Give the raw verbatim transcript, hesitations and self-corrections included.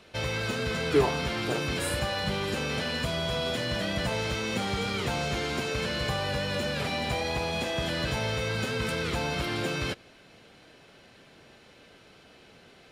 では、いただきます。